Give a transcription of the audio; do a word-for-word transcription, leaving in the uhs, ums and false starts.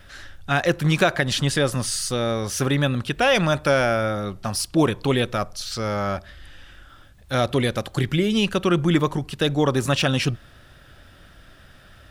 Это никак, конечно, не связано с современным Китаем, это там спорят, то ли это от, то ли это от укреплений, которые были вокруг Китай-города изначально еще